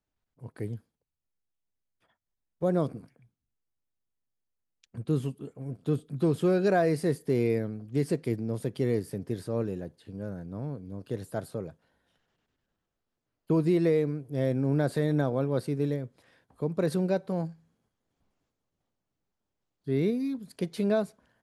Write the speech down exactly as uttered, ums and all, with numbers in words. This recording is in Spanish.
Ok. Bueno, tu, su- tu, tu suegra es este, dice que no se quiere sentir sola y la chingada, ¿no? No quiere estar sola. Tú dile mm, en una cena o algo así, dile, cómprese un gato. Sí, pues qué chingas.